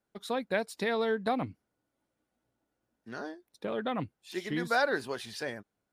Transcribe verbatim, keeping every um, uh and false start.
Looks like that's Taylor Dunham. No, it's Taylor Dunham. She can She's, do better, is what she's saying.